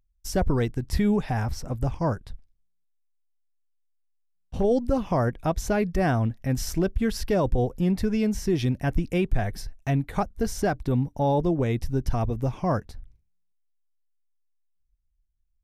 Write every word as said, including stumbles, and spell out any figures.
separate the two halves of the heart. Hold the heart upside down and slip your scalpel into the incision at the apex and cut the septum all the way to the top of the heart.